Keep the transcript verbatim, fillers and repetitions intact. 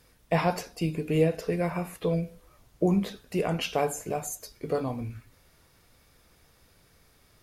Er hat die Gewährträgerhaftung und die Anstaltslast übernommen.